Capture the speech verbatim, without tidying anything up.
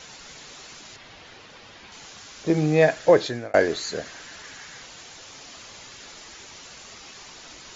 Ты мне очень нравишься.